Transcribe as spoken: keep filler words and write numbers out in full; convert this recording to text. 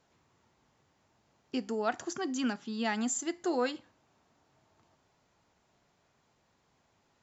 эдуард хуснутдинов я не святой